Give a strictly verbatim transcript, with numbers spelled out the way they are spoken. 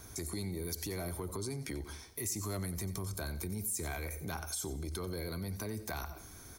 e quindi ad aspirare qualcosa in più, è sicuramente importante iniziare da subito, avere la mentalità